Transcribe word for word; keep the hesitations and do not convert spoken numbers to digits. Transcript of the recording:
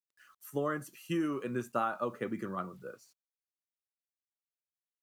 Florence Pugh and just thought, okay, we can run with this.